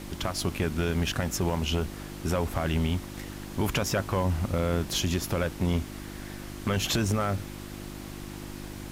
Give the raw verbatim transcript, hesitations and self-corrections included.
czasu, kiedy mieszkańcy Łomży zaufali mi. Wówczas jako trzydziestoletni mężczyzna